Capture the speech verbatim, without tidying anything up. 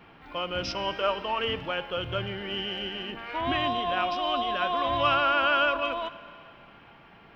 Comme chanteur dans les boîtes de nuit, mais ni l'argent ni la gloire